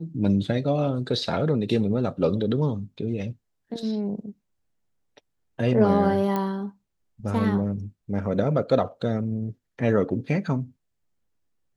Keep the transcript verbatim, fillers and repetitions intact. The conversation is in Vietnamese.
mình phải có cơ sở đồ này kia mình mới lập luận được đúng không, kiểu vậy. Ừ. Ấy mà Rồi à, mà hồi mà, sao? mà hồi đó bà có đọc um, ai rồi cũng khác không?